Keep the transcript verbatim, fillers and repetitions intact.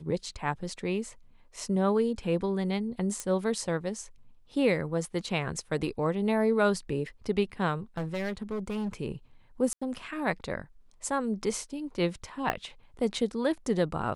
rich tapestries, snowy table linen, and silver service, here was the chance for the ordinary roast beef to become a veritable dainty, with some character, some distinctive touch that should lift it above